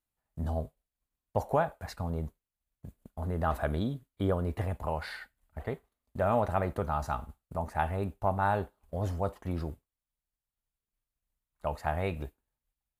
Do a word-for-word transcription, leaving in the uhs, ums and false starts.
Non. Pourquoi? Parce qu'on est, on est dans la famille et on est très proches. OK? D'ailleurs, on travaille tous ensemble. Donc, ça règle pas mal. On se voit tous les jours. Donc, ça règle